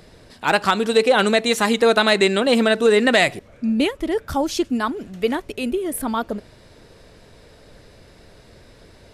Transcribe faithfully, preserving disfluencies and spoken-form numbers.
අර කමිටු දෙකේ අනුමැතිය සහිතව තමයි දෙන්න ඕනේ. එහෙම නැතුව දෙන්න බෑ කිය. මේ අතර කෞශික් නම් වෙනත් ඉන්දිය සමාගම